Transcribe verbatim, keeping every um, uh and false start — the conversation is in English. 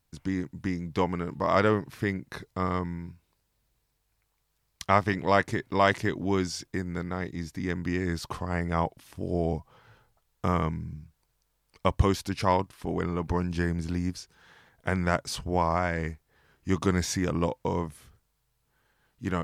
as being being dominant, but I don't think. Um, I think like it like it was in the nineties, the N B A is crying out for um, a poster child for when LeBron James leaves, and that's why you're gonna see a lot of, you know,